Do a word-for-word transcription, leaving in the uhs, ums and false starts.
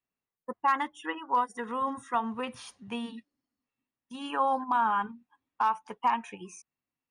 The pantry was the room from which the yeoman of the pantries